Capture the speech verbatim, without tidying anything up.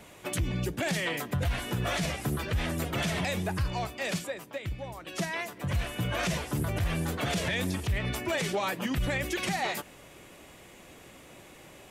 to Japan. That's the race. That's the race. And the I R S says they want to chat. That's the race. That's the race. And you can't explain why you claimed your cat.